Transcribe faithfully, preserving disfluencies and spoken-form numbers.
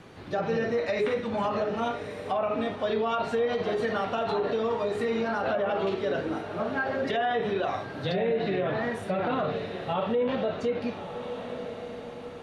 जाते जाते ऐसे ही तुम वहाँ रखना और अपने परिवार से जैसे नाता जोड़ते हो वैसे ही नाता यहाँ जोड़ के रखना। जय श्री राम। जय श्री राम। काका आपने ना बच्चे की